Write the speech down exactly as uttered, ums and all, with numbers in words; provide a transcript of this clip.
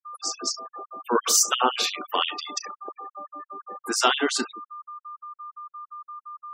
canvases for astonishing fine detail. Designers and